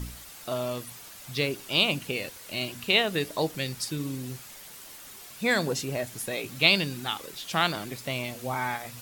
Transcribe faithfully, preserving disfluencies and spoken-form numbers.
of Jake and Kev, and Kev is open to hearing what she has to say, gaining the knowledge, trying to understand why